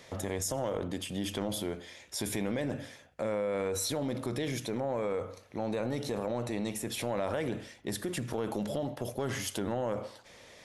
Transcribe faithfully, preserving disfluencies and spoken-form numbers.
Intéressant euh, d'étudier justement ce, ce phénomène. Euh, si on met de côté justement euh, l'an dernier qui a vraiment été une exception à la règle, est-ce que tu pourrais comprendre pourquoi justement euh,